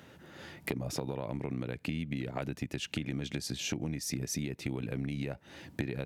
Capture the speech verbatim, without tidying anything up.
كما صدر أمر ملكي بإعادة تشكيل مجلس الشؤون السياسية والأمنية برئاسة